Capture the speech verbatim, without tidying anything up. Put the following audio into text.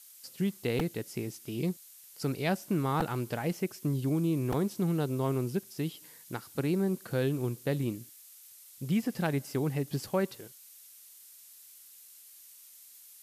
Street Day, der C S D, zum ersten Mal am dreißigsten Juni neunzehnhundertneunundsiebzig nach Bremen, Köln und Berlin. Diese Tradition hält bis heute.